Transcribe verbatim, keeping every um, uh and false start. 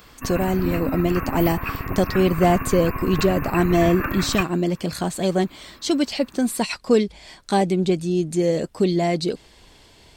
استراليا وعملت على تطوير ذاتك وإيجاد عمل، إنشاء عملك الخاص أيضا، شو بتحب تنصح كل قادم جديد، كل لاجئ؟